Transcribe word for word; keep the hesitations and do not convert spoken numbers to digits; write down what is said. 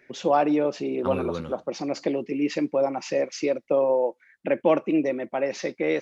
usuarios y ah, bueno, los, bueno. las personas que lo utilicen puedan hacer cierto reporting de me parece que